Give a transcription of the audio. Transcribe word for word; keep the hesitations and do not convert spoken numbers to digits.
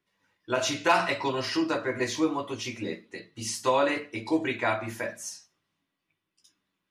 La città è conosciuta per le sue motociclette, pistole e copricapi Fetz.